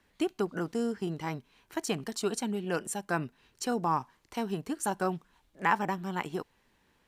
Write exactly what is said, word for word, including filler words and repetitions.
tiếp tục đầu tư hình thành, phát triển các chuỗi chăn nuôi lợn gia cầm, trâu bò theo hình thức gia công đã và đang mang lại hiệu